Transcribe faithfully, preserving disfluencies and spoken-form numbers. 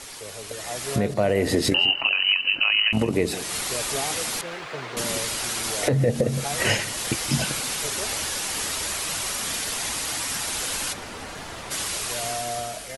Me parece, sí. Hamburguesa.